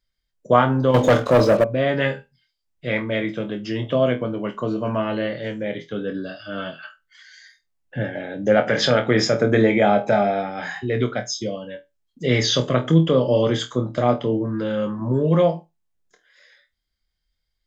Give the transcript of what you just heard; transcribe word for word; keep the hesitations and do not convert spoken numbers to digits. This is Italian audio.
Quando qualcosa va bene è merito del genitore, quando qualcosa va male è merito del, uh, uh, della persona a cui è stata delegata l'educazione. E soprattutto ho riscontrato un uh, muro